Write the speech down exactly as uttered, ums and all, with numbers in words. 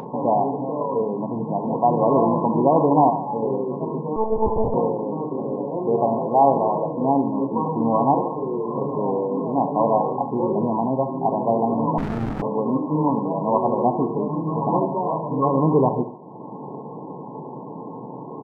O sea, eh, no sé si está vale, vale, es muy complicado, pero nada. Voy para el lado, la, la final, y pudimos ganar. Porque, nada, ahora ha sido de la misma manera, arrancar el año fue buenísimo, y no bajar los brazos y seguir. Probablemente la